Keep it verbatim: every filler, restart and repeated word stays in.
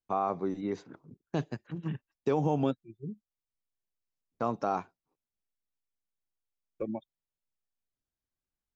Pablo, isso. Tem um romance. Então tá. Tamo-